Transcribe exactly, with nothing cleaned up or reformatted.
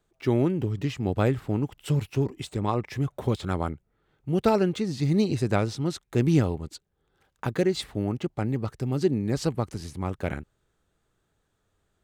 چون دۄہ دش موبایل فونک ژوٚر ژوٚر استعمال چھ مےٚ کھوژناوان۔ مطالعن چھ ذہنی استعدادس منٛز کمی ہٲومٕژ اگر أسۍ فون چھ پننہ وقتہٕ منٛزٕ نصف وقتس استعمال کران۔